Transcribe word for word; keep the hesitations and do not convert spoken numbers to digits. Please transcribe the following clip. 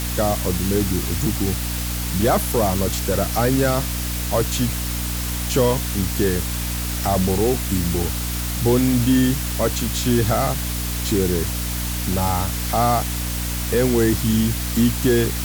ka Odumegwu Ojukwu. Biafra nọchitere anya ọchịchọ nke agbụrụ Igbo bụ ndị ọchịchị ha chere na ha enweghị ike